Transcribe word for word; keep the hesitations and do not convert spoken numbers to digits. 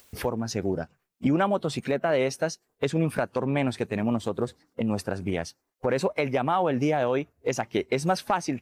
de forma segura. Y una motocicleta de estas es un infractor menos que tenemos nosotros en nuestras vías. Por eso el llamado el día de hoy es a que es más fácil